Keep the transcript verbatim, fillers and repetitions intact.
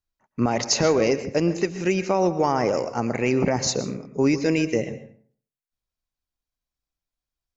Mae'r tywydd yn ddifrifol wael am ryw reswm wyddwn i ddim.